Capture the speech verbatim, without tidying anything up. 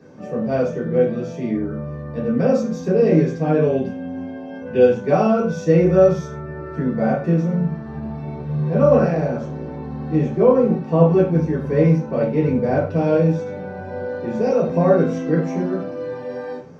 It's from Pastor Douglas here, and the message today is titled, Does God Save Us Through Baptism? And I want to ask, is going public with your faith by getting baptized, is that a part of Scripture?